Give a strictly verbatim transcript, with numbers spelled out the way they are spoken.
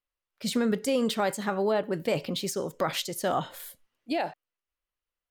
Because you remember Dean tried to have a word with Vic and she sort of brushed it off. Yeah.